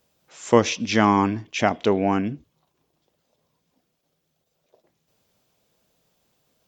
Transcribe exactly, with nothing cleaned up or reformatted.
First John chapter one.